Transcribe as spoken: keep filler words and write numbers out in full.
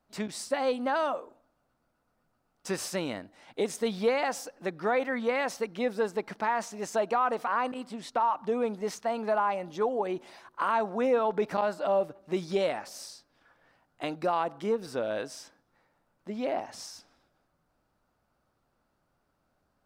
to say no to sin. It's the yes, the greater yes, that gives us the capacity to say, God, if I need to stop doing this thing that I enjoy, I will, because of the yes. And God gives us the yes.